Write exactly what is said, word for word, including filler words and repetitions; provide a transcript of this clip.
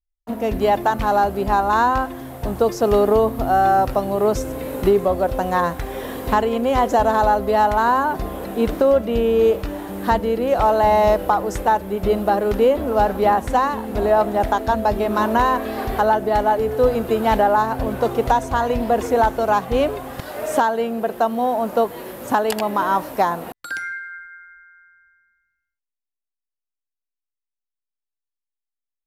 Kegiatan halal bihalal untuk seluruh uh, pengurus di Bogor Tengah. Hari ini acara halal bihalal itu dihadiri oleh Pak Ustadz Didin Bahrudin, luar biasa. Beliau menyatakan bagaimana halal bihalal itu intinya adalah untuk kita saling bersilaturahim, saling bertemu untuk saling memaafkan.